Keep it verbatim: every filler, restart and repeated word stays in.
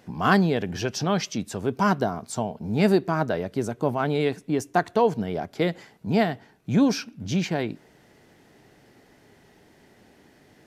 manier, grzeczności, co wypada, co nie wypada, jakie zachowanie jest, jest taktowne, jakie nie. Już dzisiaj